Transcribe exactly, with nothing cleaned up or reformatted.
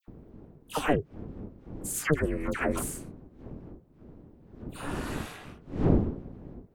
はい。すぐに向かいます。